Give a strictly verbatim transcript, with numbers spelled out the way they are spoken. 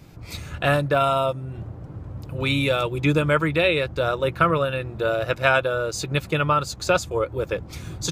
And um, we uh, we do them every day at uh, Lake Cumberland, and uh, have had a significant amount of success for it with it. So